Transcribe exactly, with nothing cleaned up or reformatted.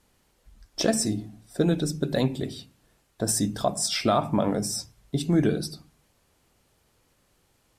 Jessie findet es bedenklich, dass sie trotz Schlafmangels nicht müde ist.